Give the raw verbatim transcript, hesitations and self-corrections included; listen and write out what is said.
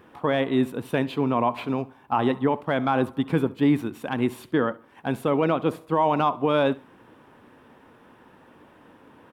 prayer is essential, not optional. Uh, yet your prayer matters because of Jesus and his Spirit. And so we're not just throwing up words